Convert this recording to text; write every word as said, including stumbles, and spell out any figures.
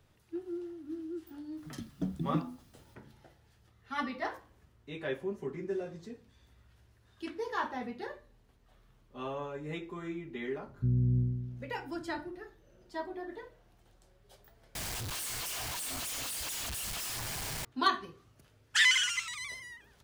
माँ। हाँ बेटा। एक आईफोन फोर्टीन दिला दीजिए। कितने का आता है बेटा? आ, यही कोई डेढ़ लाख। बेटा वो चाकू उठा, चाकू उठा बेटा। मार दे।